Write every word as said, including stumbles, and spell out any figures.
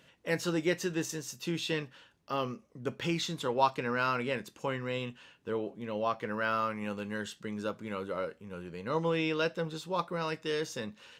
And so they get to this institution. Um, the patients are walking around. Again, it's pouring rain. They're, you know, walking around. You know, the nurse brings up, you know, are, you know, do they normally let them just walk around like this? And